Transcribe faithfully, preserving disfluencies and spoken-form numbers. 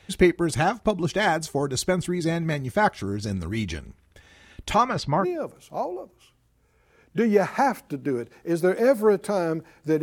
Newspapers have published ads for dispensaries and manufacturers in the region. Thomas Mark. Many of us, all of us. Do you have to do it? Is there ever a time that